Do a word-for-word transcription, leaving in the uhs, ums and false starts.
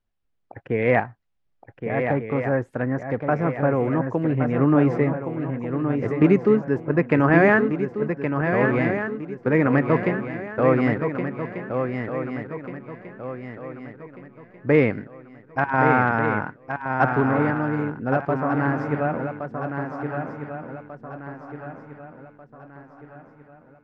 Para que vea, para que vea que hay cosas extrañas que pasan, pero uno como ingeniero uno dice, espíritus, después de que no se vean, después de que no se vean, después de que no me toquen, todo bien, todo bien, todo bien, todo bien. Ve, a, a, a tu novia no, le, no la pasaba nada así raro, no la pasaba nada así raro, no la pasaba nada así raro, no la pasaba nada así raro.